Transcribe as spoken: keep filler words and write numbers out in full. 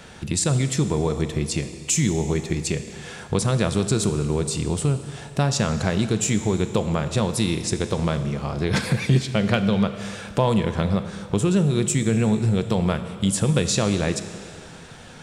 事实上 YouTube 我也会推荐，剧我也会推荐。我常讲说这是我的逻辑。我说大家想想看，一个剧或一个动漫，像我自己也是个动漫迷哈，这个也喜欢看动漫，包括我女儿看看。我说任何一个剧跟任何任何动漫，以成本效益来讲，